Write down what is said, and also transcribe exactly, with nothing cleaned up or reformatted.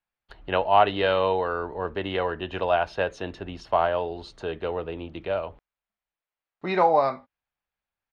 you know, audio or, or video or digital assets into these files to go where they need to go. Well, you know, um,